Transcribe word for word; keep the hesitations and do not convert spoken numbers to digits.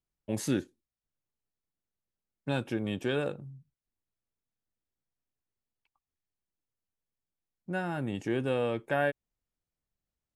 同事。那觉你觉得，那你觉得该